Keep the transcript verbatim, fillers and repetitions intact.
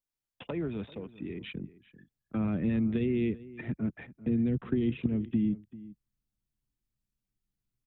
Players Association, uh, and they, uh, in their creation of the